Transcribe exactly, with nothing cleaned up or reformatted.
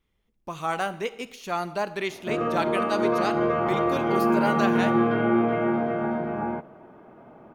ਪਹਾੜਾਂ ਦੇ ਇੱਕ ਸ਼ਾਨਦਾਰ ਦ੍ਰਿਸ਼ ਲਈ ਜਾਗਣ ਦਾ ਵਿਚਾਰ ਬਿਲਕੁਲ ਉਸ ਤਰ੍ਹਾਂ ਦਾ ਹੈ।